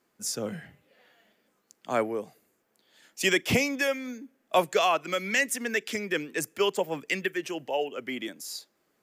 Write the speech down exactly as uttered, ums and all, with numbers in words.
so I will. See, the kingdom of God, the momentum in the kingdom is built off of individual bold obedience.